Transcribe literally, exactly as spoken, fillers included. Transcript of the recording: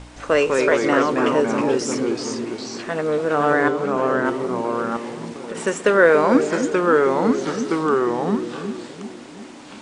place, place right, right now because I'm just trying to move it all around. All around, all around. This is the room. This is the room. This is the room.